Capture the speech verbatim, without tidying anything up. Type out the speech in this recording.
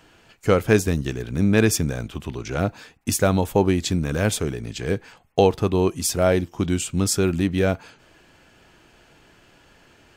Körfez dengelerinin neresinden tutulacağı, İslamofobi için neler söyleneceği, Orta Doğu, İsrail, Kudüs, Mısır, Libya,